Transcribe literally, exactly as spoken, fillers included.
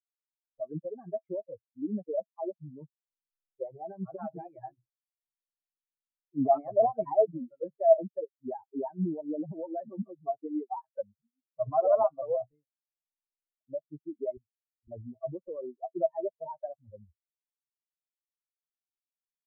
طب انت ليه ما عندكش وسط؟ ليه ما تبقاش حاجه في النص؟ يعني انا مش العب معايا يعني يعني انا بلعب عادي. طب انت انت يا يا عم والله لا والله هم سمعتني يبقى احسن. طب ما انا بلعب هو بس في يعني مجموعه. بص هو افضل حاجه بصراحه ثلاث مجاميع.